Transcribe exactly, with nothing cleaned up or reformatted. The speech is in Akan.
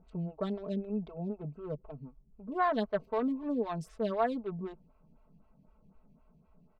afumugwa no anim de wɔn bebree pɔ ho. Bra na tafo no hu wɔn sɛ wɔayɛ bebree